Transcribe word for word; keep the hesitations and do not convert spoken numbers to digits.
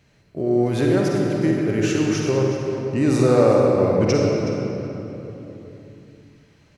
Зеленский теперь решил, что из-за бюджета